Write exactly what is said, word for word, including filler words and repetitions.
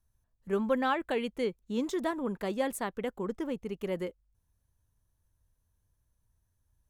ரொம்ப நாள் கழித்து இன்றுதான் உன் கையால் சாப்பிட கொடுத்து வைத்திருக்கிறது